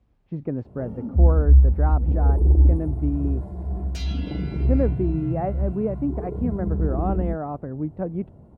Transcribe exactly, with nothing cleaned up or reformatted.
She's going to spread the court, the drop shot. It's going to be, it's going to be, I, I, we, I think, I can't remember if we were on air or off air. We told you,